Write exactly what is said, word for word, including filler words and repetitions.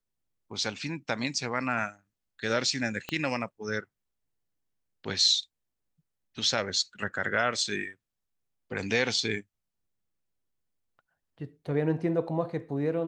pues al fin también se van a quedar sin energía y no van a poder, pues, tú sabes, recargarse, prenderse. Yo todavía no entiendo cómo es que pudieron